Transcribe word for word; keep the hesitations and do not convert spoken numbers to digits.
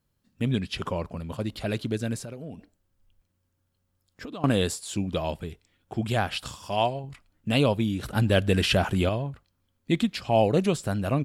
نمیدونه چه کار کنه، میخواد یک کلکی بزنه سر اون. چو دانست سودابه کو گشت خوار، نیاویخت اندر دل شهریار. یکی چاره جست اندران